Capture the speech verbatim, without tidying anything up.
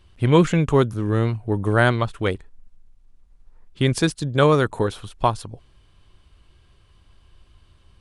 He motioned toward the room where Graham must wait. He insisted no other course was possible.